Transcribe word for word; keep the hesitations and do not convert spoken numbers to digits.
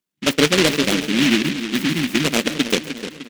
Després de diversos anys i mil, i fins i fins a part de